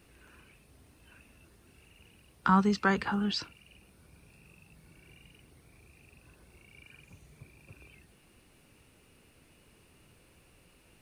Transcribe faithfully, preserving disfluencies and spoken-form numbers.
All these bright colors.